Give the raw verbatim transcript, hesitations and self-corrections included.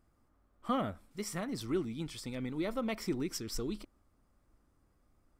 Huh, this hand is really interesting. I mean, we have the Max Elixir, so we can